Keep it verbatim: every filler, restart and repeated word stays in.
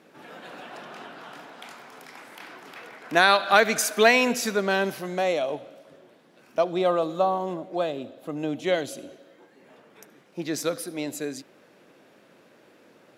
Now, I've explained to the man from Mayo that we are a long way from New Jersey. He just looks at me and says,